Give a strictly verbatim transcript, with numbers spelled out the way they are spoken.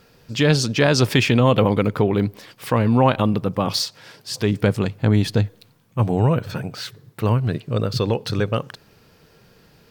Jazz, jazz aficionado, I'm going to call him. Throw him right under the bus. Steve Beverley. How are you, Steve? I'm all right, thanks. Blimey. Well, that's a lot to live up to.